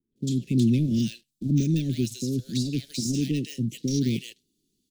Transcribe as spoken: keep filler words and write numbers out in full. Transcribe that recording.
twenty twenty-one, I memorized this verse and I recited it and prayed it